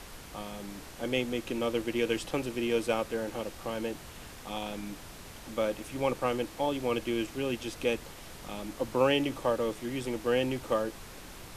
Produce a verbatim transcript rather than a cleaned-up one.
Um, I may make another video. There's tons of videos out there on how to prime it. Um, but if you want to prime it, all you want to do is really just get um, a brand new card. Or if you're using a brand new card,